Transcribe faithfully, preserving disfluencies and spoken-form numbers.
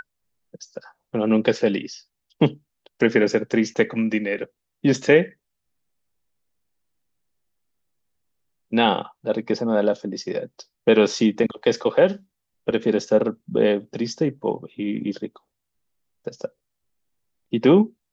Está. Uno nunca es feliz. Prefiero ser triste con dinero. ¿Y usted? No, la riqueza no da la felicidad. Pero si tengo que escoger, prefiero estar eh, triste y, pobre y, y rico. Ya está. ¿Y tú?